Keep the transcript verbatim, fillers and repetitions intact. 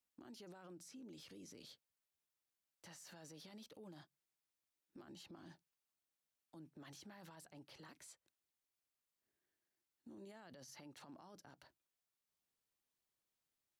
Manche waren ziemlich riesig. Das war sicher nicht ohne. Manchmal. Und manchmal war es ein Klacks? Nun ja, das hängt vom Ort ab.